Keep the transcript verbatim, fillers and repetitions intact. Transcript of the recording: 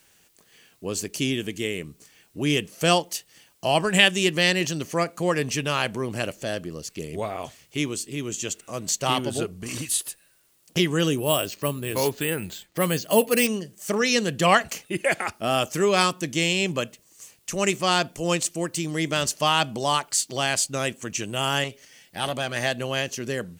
was the key to the game. We had felt Auburn had the advantage in the front court, and Johni Broome had a fabulous game. Wow. He was he was just unstoppable. He was a beast. He really was from his both ends. From his opening three in the dark yeah. uh, throughout the game, but twenty-five points, fourteen rebounds, five blocks last night for Johni. Alabama had no answer there.